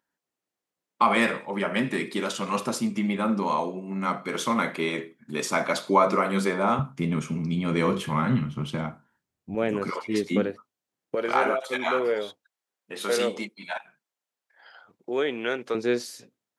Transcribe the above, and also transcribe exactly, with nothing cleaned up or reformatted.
A ver, obviamente, quieras o no, estás intimidando a una persona que le sacas cuatro años de edad, tienes un niño de ocho años, o sea, yo Bueno, creo que sí, por sí. e por ese Claro, o lado sea, lo veo, eso es pero intimidar. uy, no, entonces